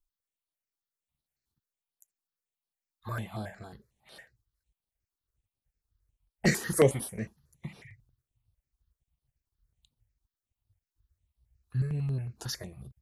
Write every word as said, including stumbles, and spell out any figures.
はいはいはい。そうですね。うーん、確かにね。